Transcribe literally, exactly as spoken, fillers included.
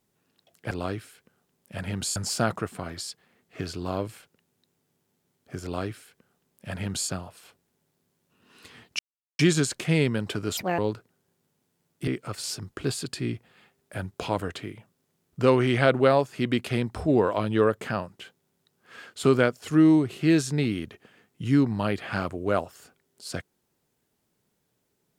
a life, and himself sacrifice his love, his life, and himself. Jesus came into this world of simplicity and poverty. Though he had wealth, he became poor on your account, so that through his need you might have wealth.